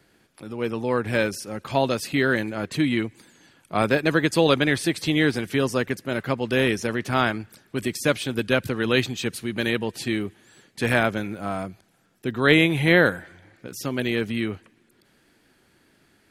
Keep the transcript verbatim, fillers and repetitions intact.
the way the Lord has uh, called us here and uh, to you. Uh, that never gets old. I've been here sixteen years, and it feels like it's been a couple days every time, with the exception of the depth of relationships we've been able to to have, and uh, the graying hair that so many of you